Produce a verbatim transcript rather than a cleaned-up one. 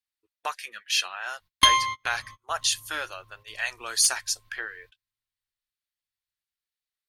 Buckinghamshire date back much further than the Anglo-Saxon period.